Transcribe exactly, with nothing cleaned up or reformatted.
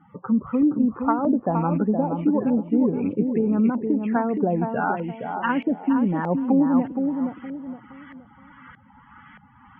completely proud of their mum, because actually what they're doing is being a massive trailblazer as a female for the next